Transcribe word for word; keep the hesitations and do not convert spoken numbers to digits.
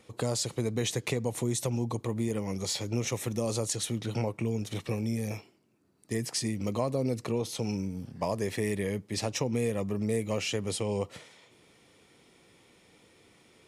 Kannst bei der besten Kebab von Istanbul probieren, man. Das hat nur schon für das hat es sich wirklich mal gelohnt. Ich bin noch nie dort gewesen. Man geht auch nicht gross zum Badeferien. Es hat schon mehr, aber mehr gehst du eben so